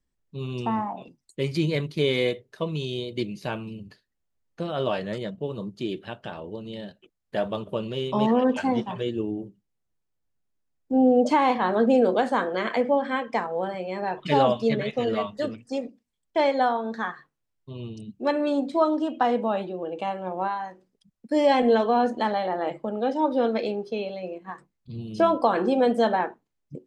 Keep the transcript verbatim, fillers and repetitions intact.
อืมใช่แต่จริงๆ เอ็ม เค เคเขามีดิ่มซำก็อร่อยนะอย่างพวกขนมจีบฮักเก๋าพวกเนี้ยแต่บางคนไม่อ๋อไม่เคยสั่งนี่ก็ใช่ค่ะไม่รู้อืมใช่ค่ะบางทีหนูก็สั่งนะไอ้พวกห้าเก๋าอะไรเงี้ยแบบเคยชอบกินลองใช่ไหมเคยไอ้พวกเนี้ยลองใช่ไหมจุ๊บจิ๊บเคยลองค่ะ อืมมันมีช่วงที่ไปบ่อยอยู่เหมือนกันแบบว่าเพื่อนแล้วก็อะไรหลายๆคนก็ชอบชวนไปเอ็มเคอะไรอย่างเงี้ยค่ะอืช่วงก่อมนที่มันจะแบบ